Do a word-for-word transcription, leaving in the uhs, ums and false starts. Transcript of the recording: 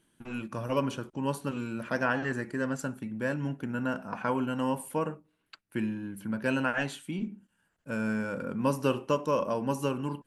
الكهرباء مش هتكون واصلة لحاجة عالية زي كده مثلا في جبال، ممكن ان انا احاول ان انا اوفر في ال- في المكان اللي انا عايش فيه آه، مصدر طاقة او مصدر نور